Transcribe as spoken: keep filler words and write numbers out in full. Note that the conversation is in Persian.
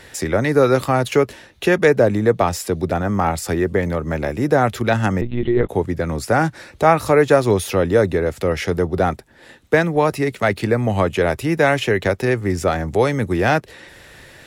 سیلانی داده خواهد شد که به دلیل بسته بودن مرزهای بین‌المللی در طول همه‌گیری کووید نوزده در خارج از استرالیا گرفتار شده بودند. بن وات، یک وکیل مهاجرتی در شرکت ویزا انوی، میگوید